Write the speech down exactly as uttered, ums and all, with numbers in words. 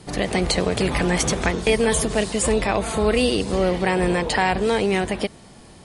które tańczyły kilkanaście pań. Jedna super piosenka o Furii i były ubrane na czarno i miały takie